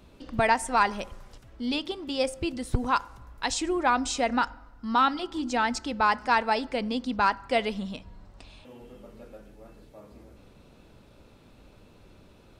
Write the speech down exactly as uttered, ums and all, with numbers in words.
एक बड़ा सवाल है, लेकिन डीएसपी दसूहा अशरू राम शर्मा मामले की जांच के बाद कार्रवाई करने की बात कर रहे हैं।